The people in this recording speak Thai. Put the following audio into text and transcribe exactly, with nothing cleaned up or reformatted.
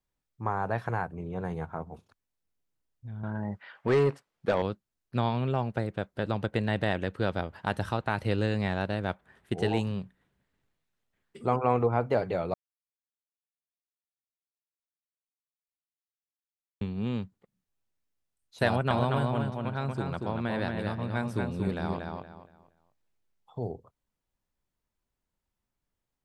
มาได้ขนาดนี้อะไรเงี้ยครับผมใช่เว้ยเดี๋ยวน้องลองไปแบบไปลองไปเป็นนายแบบเลยเผื่อแบบอาจจะเข้าตาเทเลอร์ไงแล้วได้แบบฟิชเจอริงโอ้ลองลองดูครับเดี๋ยวเดี๋ยวอืมแสดงว่าน้องต้องเป็นคนค่อนข้างสูงนะเพราะว่าในแบบนี้ก็ค่อนข้างสูงอยู่แล้วโห